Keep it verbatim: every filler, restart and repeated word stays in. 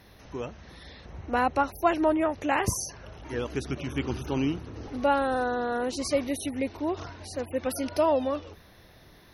Quoi? Bah parfois je m'ennuie en classe. Et alors qu'est-ce que tu fais quand tu t'ennuies? Ben j'essaye de suivre les cours, ça fait passer le temps au moins.